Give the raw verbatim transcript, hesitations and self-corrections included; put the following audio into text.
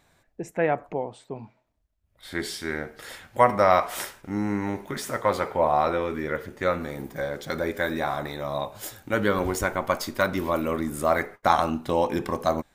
e stai a posto. Sì, sì. Guarda, mm, questa cosa qua, devo dire, effettivamente, cioè da italiani, no? Noi abbiamo questa capacità di valorizzare tanto il protagonismo.